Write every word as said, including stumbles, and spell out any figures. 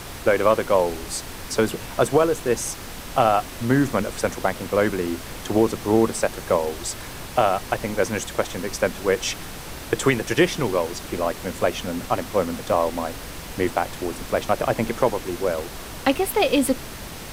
a load of other goals. So as, as well as this uh, movement of central banking globally towards a broader set of goals, uh, I think there's an interesting question of the extent to which, between the traditional goals, if you like, of inflation and unemployment, the dial might move back towards inflation. I, th- I think it probably will. I guess there is a